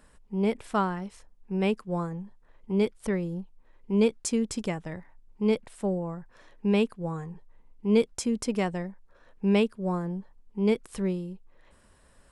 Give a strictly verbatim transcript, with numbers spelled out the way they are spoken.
knit five, make one, knit three, knit two together, knit four, make one, knit two together, make one, knit three,